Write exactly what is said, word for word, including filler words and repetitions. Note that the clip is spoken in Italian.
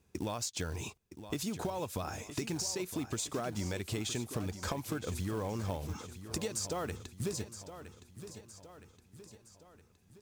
loss journey. If you qualify, they can safely prescribe you medication from the comfort of your own home. To get started, visit